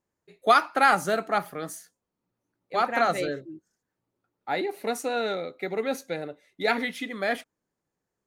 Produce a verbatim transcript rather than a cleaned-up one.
quatro a zero para a França. quatro a zero. Aí a França quebrou minhas pernas. E a Argentina e México